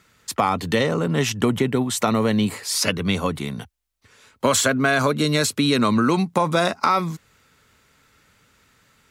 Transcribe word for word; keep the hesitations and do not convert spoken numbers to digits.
Spát déle než do dědou stanovených sedmi hodin. Po sedmé hodině spí jenom lumpové a... V...